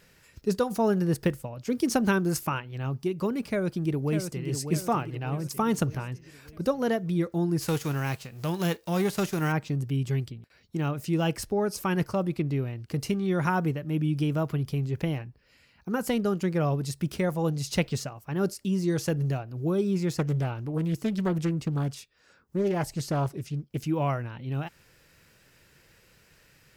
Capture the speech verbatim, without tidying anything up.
Just don't fall into this pitfall. Drinking sometimes is fine, you know. Get, going to karaoke and get wasted is, is fun, you know. It's fine sometimes. But don't let that be your only social interaction. Don't let all your social interactions be drinking. You know, if you like sports, find a club you can do in. Continue your hobby that maybe you gave up when you came to Japan. I'm not saying don't drink at all, but just be careful and just check yourself. I know it's easier said than done. Way easier said than done. But when you think you might be drinking too much, really ask yourself if you if you are or not, you know.